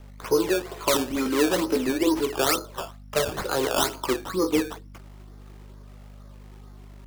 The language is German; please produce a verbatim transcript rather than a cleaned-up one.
Funde von Biologen belegen sogar, dass es eine Art Kultur gibt,